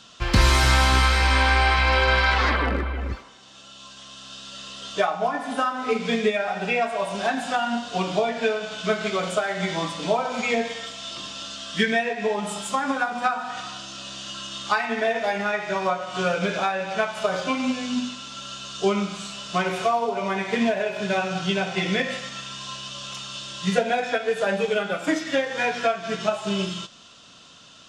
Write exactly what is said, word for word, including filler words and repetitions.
Ja, moin zusammen, ich bin der Andreas aus dem Emsland und heute möchte ich euch zeigen, wie bei uns gemolken wird. Wir melken bei uns zweimal am Tag. Eine Melkeinheit dauert äh, mit allen knapp zwei Stunden und meine Frau oder meine Kinder helfen dann je nachdem mit. Dieser Melkstand ist ein sogenannter Fischgrätenmelkstand. Hier passen